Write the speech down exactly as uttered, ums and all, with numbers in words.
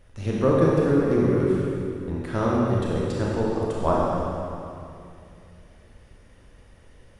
They had broken through a roof and come into a temple of twilight.